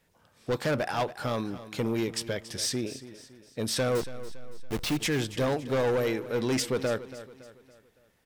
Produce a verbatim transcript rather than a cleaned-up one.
What kind of outcome can we expect to see? And so the teachers don't go away, at least with our